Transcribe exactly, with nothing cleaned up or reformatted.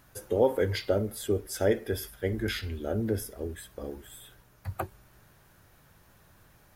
Das Dorf entstand zur Zeit des Fränkischen Landesausbaus.